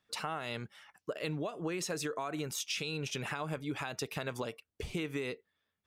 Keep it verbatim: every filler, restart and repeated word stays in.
time. In what ways has your audience changed, and how have you had to kind of like pivot